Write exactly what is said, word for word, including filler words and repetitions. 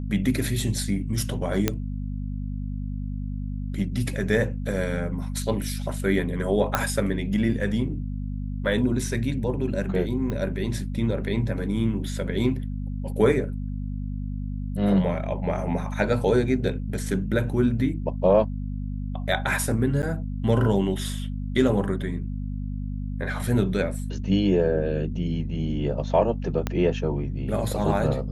بيديك efficiency مش طبيعيه، بيديك اداء آه ما حصلش حرفيا. يعني هو احسن من الجيل القديم، مع انه لسه جيل برضو ال اوكي. اربعين اربعين ستين اربعين تمانين وال سبعين اقوياء. هم امم. هم هم حاجه قويه جدا، بس البلاك ويل دي اه. احسن منها مره ونص الى مرتين، يعني حرفيا الضعف. بس دي آه، دي دي اسعارها بتبقى في ايه يا شوي؟ لا، دي اسعارها اظن عادي.